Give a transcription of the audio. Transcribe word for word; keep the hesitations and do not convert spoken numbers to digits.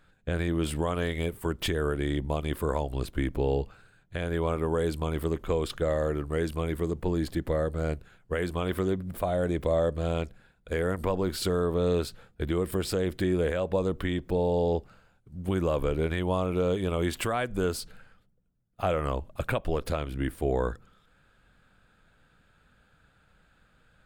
and he was running it for charity, money for homeless people, and he wanted to raise money for the Coast Guard and raise money for the police department, raise money for the fire department. They're in public service. They do it for safety. They help other people. We love it. And he wanted to, you know, he's tried this, I don't know, a couple of times before.